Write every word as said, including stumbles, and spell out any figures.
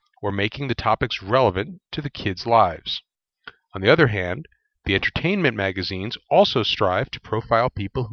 or making the topics relevant to the kids' lives. On the other hand, the entertainment magazines also strive to profile people